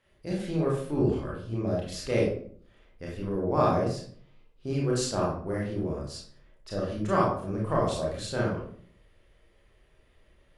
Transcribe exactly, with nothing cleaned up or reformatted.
If he were foolhardy, he might escape. If he were wise, he would stop where he was, till he dropped from the cross like a stone.